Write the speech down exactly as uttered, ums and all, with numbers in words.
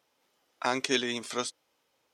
Anche le infrastrutture